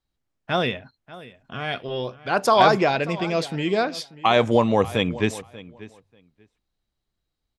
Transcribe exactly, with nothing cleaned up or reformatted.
Hell yeah. Hell yeah. All right. Well, that's all I got. Anything else from you guys? I have one more thing. This